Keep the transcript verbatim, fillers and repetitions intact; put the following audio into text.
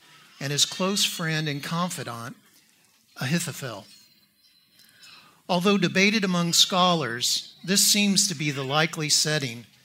and his close friend and confidant, Ahithophel. Although debated among scholars, this seems to be the likely setting